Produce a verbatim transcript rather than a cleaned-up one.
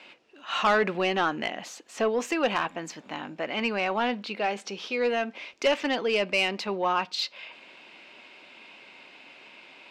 hard win on this. So we'll see what happens with them. But anyway, I wanted you guys to hear them. Definitely a band to watch.